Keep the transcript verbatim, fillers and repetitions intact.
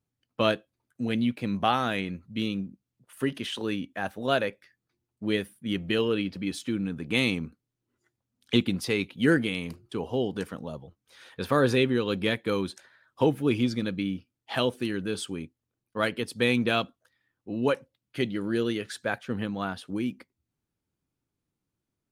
But when you combine being freakishly athletic with the ability to be a student of the game, it can take your game to a whole different level. As far as Xavier Legette goes, hopefully he's going to be healthier this week, right? Gets banged up. What could you really expect from him last week?